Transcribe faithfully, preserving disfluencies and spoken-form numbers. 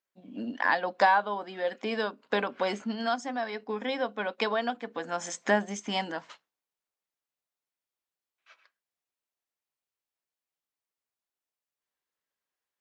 mm, alocado o divertido, pero pues no se me había ocurrido, pero qué bueno que pues nos estás diciendo.